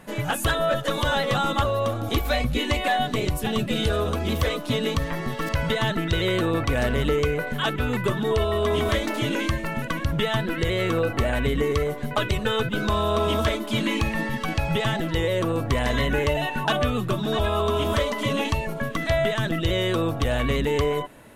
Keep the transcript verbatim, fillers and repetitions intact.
Asampa wayama ifenkili kane tulingiyo ifenkili bianule o bialele adugomo ifenkili bianule o bialele odinobi mo ifenkili bianule o bialele adugomo ifenkili bianule o bialele